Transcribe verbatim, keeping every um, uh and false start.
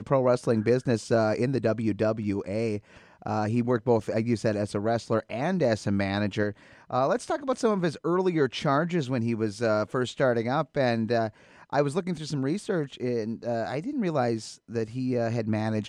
pro wrestling business uh, in the W W A. Uh, he worked both, as you said, as a wrestler and as a manager. Uh, let's talk about some of his earlier charges when he was uh, first starting up. And uh, I was looking through some research, and uh, I didn't realize that he uh, had managed